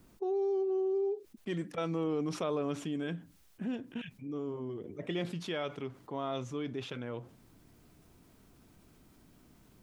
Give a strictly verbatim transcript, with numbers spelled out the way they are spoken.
Uh, que ele tá no, no salão, assim, né? No, naquele anfiteatro com a Zoe Deschanel.